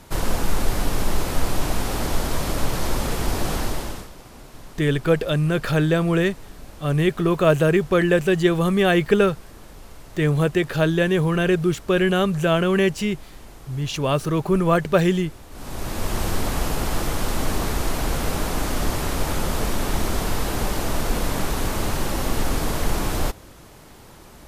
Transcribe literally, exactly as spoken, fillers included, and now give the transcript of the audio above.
तेलकट अन्न खाल्ल्यामुळे अनेक लोक आजारी पडल्याचं जेव्हा मी ऐकलं, तेव्हा ते खाल्ल्याने होणारे दुष्परिणाम जाणवण्याची मी श्वास रोखून वाट पाहिली.